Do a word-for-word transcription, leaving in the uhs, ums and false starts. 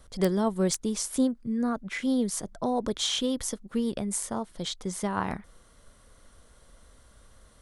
To the lovers, they seemed not dreams at all, but shapes of greed and selfish desire.